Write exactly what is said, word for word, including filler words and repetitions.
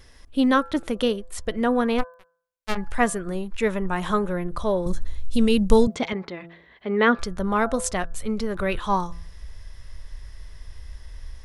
He knocked at the gates, but no one answered, and presently, driven by hunger and cold, he made bold to enter, and mounted the marble steps into the great hall.